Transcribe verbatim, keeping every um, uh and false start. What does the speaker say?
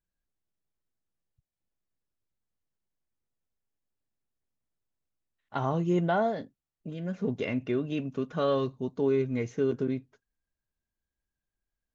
Ờ game đó game nó thuộc dạng kiểu game tuổi thơ của tôi ngày xưa. Tôi